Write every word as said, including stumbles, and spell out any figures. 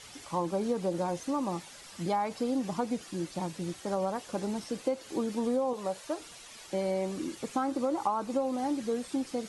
kavgayı yadırgarsın ama bir erkeğin daha güçlüyken fiziksel olarak kadına şiddet uyguluyor olması e, sanki böyle adil olmayan bir dövüşün içerisinde